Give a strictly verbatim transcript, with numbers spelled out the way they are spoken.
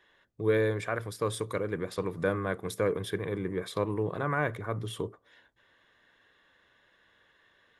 ومش عارف مستوى السكر ايه اللي بيحصل له في دمك، ومستوى الانسولين ايه اللي بيحصل له. انا معاك لحد الصبح.